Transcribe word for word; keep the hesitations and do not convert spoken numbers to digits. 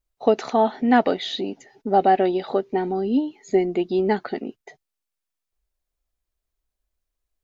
خودخواه نباشید و برای خودنمایی زندگی نکنید.